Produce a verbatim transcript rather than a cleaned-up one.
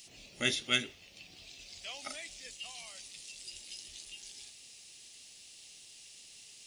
Where's where's? Don't make this hard.